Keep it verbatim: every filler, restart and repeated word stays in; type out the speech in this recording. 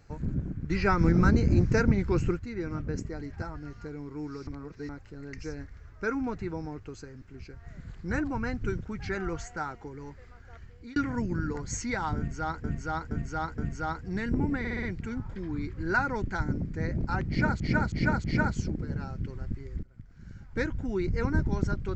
Diciamo in, in termini costruttivi è una bestialità mettere un rullo di una macchina del genere, per un motivo molto semplice. Nel momento in cui c'è l'ostacolo, il rullo si alza, alza, alza, alza nel momento in cui la rotante ha già, già, già, già superato la pietra, per cui è una cosa totalmente